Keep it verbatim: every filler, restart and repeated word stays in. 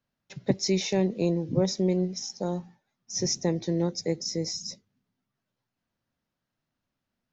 Petition in Westminster system to not exist.